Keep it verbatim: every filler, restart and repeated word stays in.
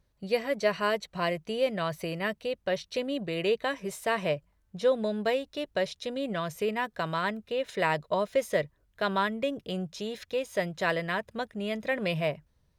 यह जहाज भारतीय नौसेना के पश्चिमी बेड़े का हिस्सा है, जो मुंबई के पश्चिमी नौसेना कमान के flag officer, commanding in chief के संचालनात्मक नियंत्रण में है।